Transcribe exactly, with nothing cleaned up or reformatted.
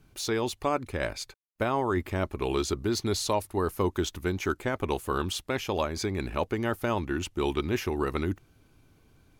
Sales Podcast. Bowery Capital is a business software-focused venture capital firm specializing in helping our founders build initial revenue